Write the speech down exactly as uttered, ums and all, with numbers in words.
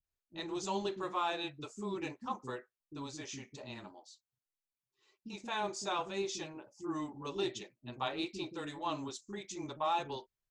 and was only provided the food and comfort that was issued to animals. He found salvation through religion, and by eighteen thirty-one was preaching the Bible